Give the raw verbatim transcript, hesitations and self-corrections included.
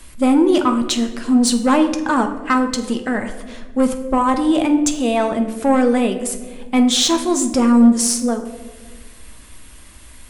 Then the otter comes right up out of the earth, with body and tail and four legs, and shuffles down the slope.